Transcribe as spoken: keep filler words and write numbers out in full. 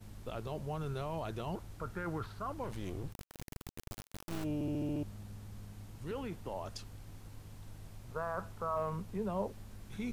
I don't want to know. I don't. But there were some of you who really thought that, um, you know, he